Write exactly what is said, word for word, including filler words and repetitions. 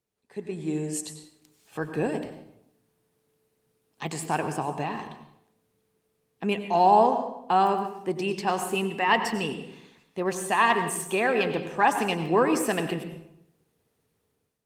could be used for good. I just thought it was all bad. I mean, all of the details seemed bad to me. They were sad and scary and depressing and worrisome and confusing.